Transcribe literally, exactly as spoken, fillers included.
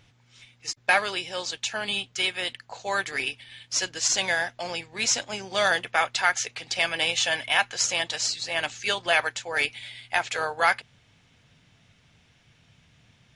His Beverly Hills attorney, David Cordry, said the singer only recently learned about toxic contamination at the Santa Susana Field Laboratory after a rocket